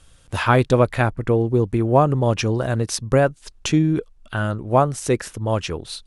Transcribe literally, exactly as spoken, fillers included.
The height of a capital will be one module and its breadth two and one-sixth modules.